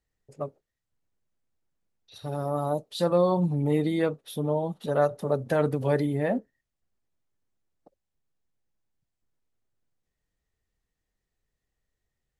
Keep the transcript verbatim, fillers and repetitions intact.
मतलब। हाँ चलो, मेरी अब सुनो, जरा थोड़ा दर्द भरी है।